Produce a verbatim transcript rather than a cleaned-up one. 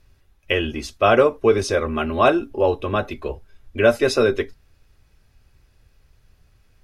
El disparo puede ser manual o automático, gracias a detectores